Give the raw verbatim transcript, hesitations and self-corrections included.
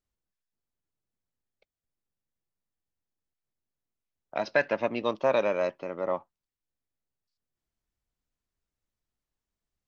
Aspetta, fammi contare le lettere però.